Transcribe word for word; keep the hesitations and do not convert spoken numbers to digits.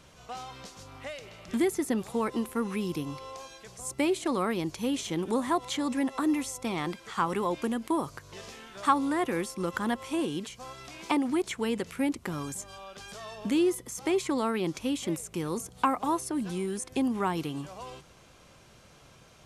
This is important for reading. Spatial orientation will help children understand how to open a book, how letters look on a page, and which way the print goes. These spatial orientation skills are also used in writing.